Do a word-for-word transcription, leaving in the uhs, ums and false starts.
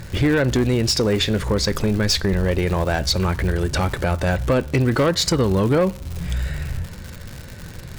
Here I'm doing the installation. Of course, I cleaned my screen already and all that, so I'm not going to really talk about that. But in regards to the logo,